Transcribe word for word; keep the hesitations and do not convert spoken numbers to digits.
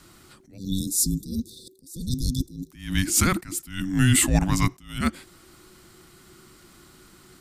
Valamilyen szinten a Szabadságharc té vé szerkesztő műsorvezetője,